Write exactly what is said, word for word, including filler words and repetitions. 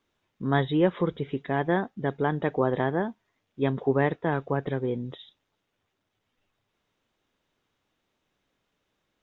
Masia fortificada de planta quadrada i amb coberta a quatre vents.